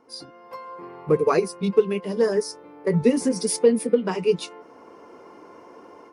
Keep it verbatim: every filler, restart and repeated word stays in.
But wise people may tell us that this is dispensable baggage.